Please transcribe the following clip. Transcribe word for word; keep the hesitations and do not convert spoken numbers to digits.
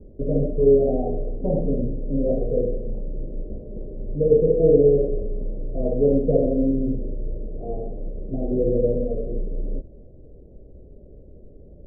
things for uh, function in the application. There's a full list of what each other means, uh, not really relevant.